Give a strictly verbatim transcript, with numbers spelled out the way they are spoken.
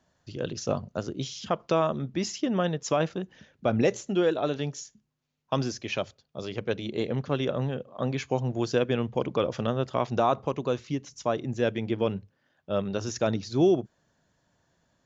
ich ehrlich sagen. Also ich habe da ein bisschen meine Zweifel. Beim letzten Duell allerdings haben sie es geschafft. Also ich habe ja die E M-Quali ange angesprochen, wo Serbien und Portugal aufeinander trafen. Da hat Portugal vier zu zwei in Serbien gewonnen. Ähm, das ist gar nicht so